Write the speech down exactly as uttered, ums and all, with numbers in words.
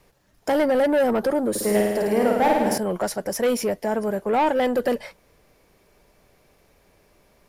Tallinna lennujaama turundusdirektori Eno Pärna sõnul kasvatas reisijate arvu regulaarlendudel